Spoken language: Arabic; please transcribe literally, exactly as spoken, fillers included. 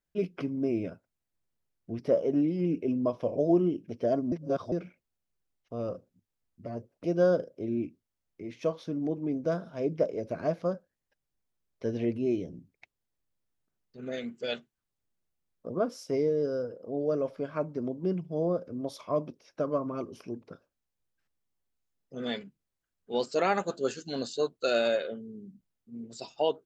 الكمية وتقليل المفعول بتاع المخدر. فبعد كده ال- الشخص المدمن ده هيبدأ يتعافى تدريجيا. تمام فعلا. فبس هي هو لو في حد مدمن هو المصحة بتتبع مع الأسلوب ده. تمام. والصراحة أنا كنت بشوف منصات آه، مصحات